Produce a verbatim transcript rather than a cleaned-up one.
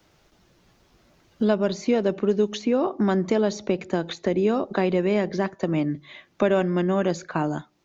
La versió de producció manté l'aspecte exterior gairebé exactament, però en menor escala.